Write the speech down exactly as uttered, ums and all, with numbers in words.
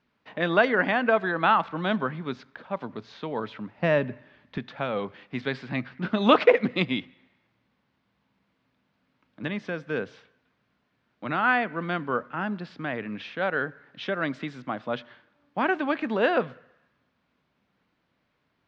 And lay your hand over your mouth. Remember, he was covered with sores from head to toe. He's basically saying, look at me. And then he says this, when I remember, I'm dismayed and shudder, shuddering seizes my flesh. Why do the wicked live?